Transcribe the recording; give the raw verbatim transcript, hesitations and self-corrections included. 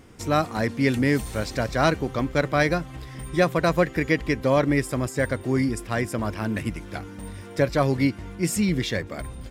फैसला आईपीएल में भ्रष्टाचार को कम कर पाएगा या फटाफट क्रिकेट के दौर में इस समस्या का कोई स्थायी समाधान नहीं दिखता। चर्चा होगी इसी विषय पर।